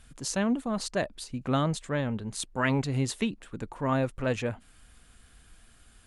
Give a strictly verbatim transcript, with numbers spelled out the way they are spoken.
At the sound of our steps, he glanced round and sprang to his feet with a cry of pleasure.